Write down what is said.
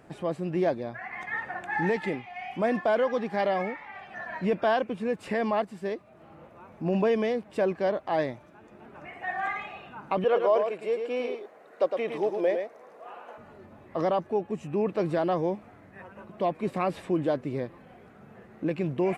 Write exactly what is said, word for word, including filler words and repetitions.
आश्वासन दिया गया। लेकिन मैं इन पैरों को दिखा रहा हूँ, ये पैर पिछले छह मार्च से मुंबई में चलकर आए। अब जरा गौर कीजिए कि तपती धूप में अगर आपको कुछ दूर तक जाना हो तो आपकी सांस फूल जाती है, लेकिन दो